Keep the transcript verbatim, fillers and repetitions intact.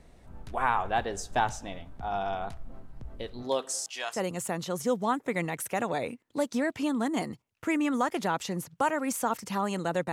Wow, that is fascinating. Uh, it looks just... Setting essentials you'll want for your next getaway, like European linen, premium luggage options, buttery soft Italian leather